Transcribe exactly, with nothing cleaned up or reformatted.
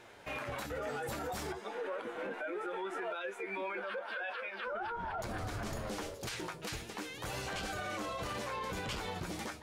That was the most embarrassing moment of my life.